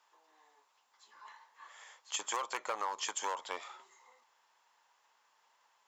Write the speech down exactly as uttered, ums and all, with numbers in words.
четвертый канал четвертый